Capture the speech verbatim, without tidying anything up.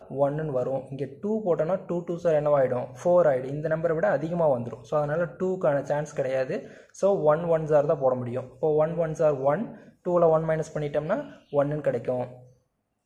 ஒன்னு வரும். இங்கே டூ போட்டோன்னா டூ டூ சார் என்னவாயிடும் ஃபோர் ஆகிடும். இந்த நம்பரை விட அதிகமாக வந்துடும். ஸோ அதனால் டூக்கான சான்ஸ் கிடையாது. ஸோ ஒன் ஒன் சார் தான் போட முடியும். இப்போ ஒன் ஒன் சார் ஒன், டூவில் ஒன் மைனஸ் பண்ணிட்டோம்னா ஒன்றுன்னு கிடைக்கும்.